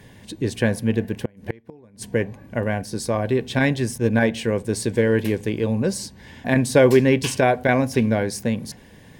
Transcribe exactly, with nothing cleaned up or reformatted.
is transmitted between people and spread around society. It changes the nature of the severity of the illness. And so we need to start balancing those things.